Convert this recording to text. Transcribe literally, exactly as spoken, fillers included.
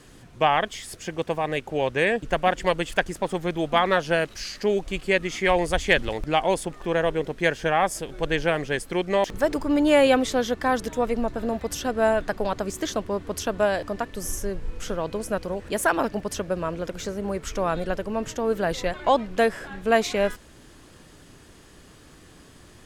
barć z przygotowanej kłody i ta barć ma być w taki sposób wydłubana, że pszczółki kiedyś ją zasiedlą. Dla osób, które robią to pierwszy raz, podejrzewam, że jest trudno. Według mnie, ja myślę, że każdy człowiek ma pewną potrzebę, taką atawistyczną potrzebę kontaktu z przyrodą, z naturą. Ja sama taką potrzebę mam, dlatego się zajmuję pszczołami, dlatego mam pszczoły w lesie. Oddech w lesie.